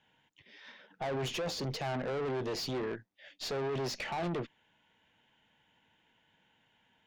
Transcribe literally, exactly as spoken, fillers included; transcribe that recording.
I was just in town earlier this year, so it is kind of